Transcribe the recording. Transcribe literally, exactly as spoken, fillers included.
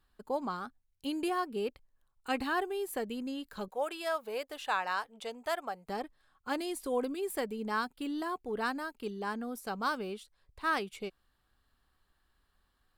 કોમાં India gate, અઢારમી સદીની ખગોળીય વેધશાળા જંતર મંતર અને સોળમી સદીના કિલ્લા પુરાના કિલ્લાનો સમાવેશ થાય છે.